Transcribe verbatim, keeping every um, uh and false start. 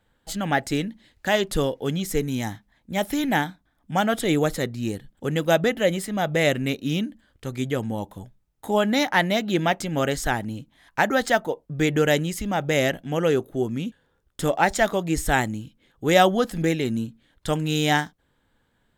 wachno matin kaeto onyise niya, nyathina, mano to iwacho adier, onego abed ranyisi maber ne in to gi jomoko. Kone ane gima timore sani, adwa chako bedo ranyisi maber moloyo kuomi, to achako gi sani. We awuoth mbeleni, to ng'iya.